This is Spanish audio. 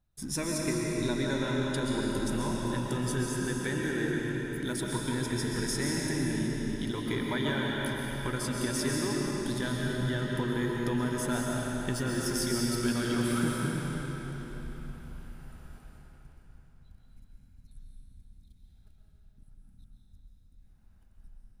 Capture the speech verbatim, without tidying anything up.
Sabes que la vida da muchas vueltas, ¿no? Entonces depende de las oportunidades que se presenten y, y lo que vaya ahora sí que haciendo, pues ya, ya podré tomar esa, esa decisión, espero yo.